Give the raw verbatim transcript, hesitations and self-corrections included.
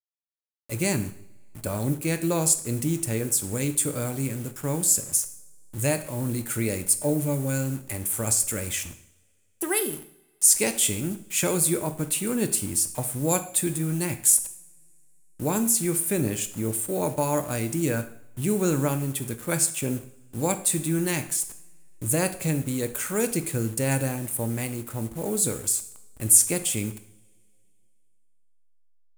Again, don't get lost in details way too early in the process. That only creates overwhelm and frustration. three. Sketching shows you opportunities of what to do next. Once you've finished your four-bar idea, you will run into the question, what to do next? That can be a critical dead end for many composers, and sketching